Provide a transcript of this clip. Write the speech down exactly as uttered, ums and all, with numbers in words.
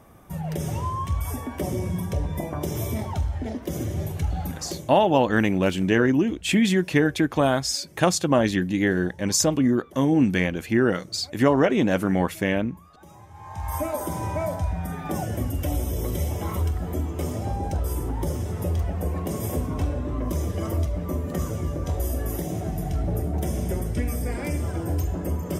All while earning legendary loot. Choose your character class, customize your gear, and assemble your own band of heroes. If you're already an Evermore fan,